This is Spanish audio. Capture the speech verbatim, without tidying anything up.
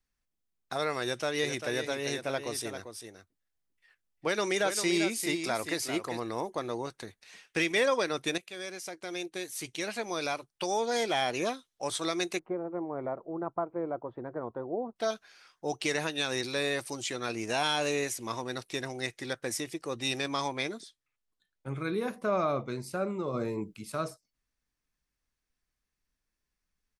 Ah, broma, ya está Ya está viejita, ya está viejita, ya viejita está la viejita la cocina. cocina. Bueno, mira, Bueno, mira, sí, sí, sí, claro que sí, sí, claro que cómo no, cuando guste. Primero, bueno, tienes que ver exactamente si quieres remodelar toda el área o solamente quieres remodelar una parte de la cocina que no te gusta o quieres añadirle funcionalidades, más o menos tienes un estilo específico, dime más o menos. en realidad estaba pensando en quizás